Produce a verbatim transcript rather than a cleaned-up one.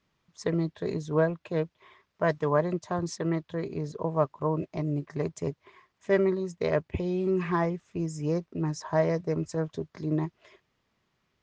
cemetery is well kept, but the Warrentown Cemetery is overgrown and neglected. Families they are paying high fees yet must hire themselves to clean up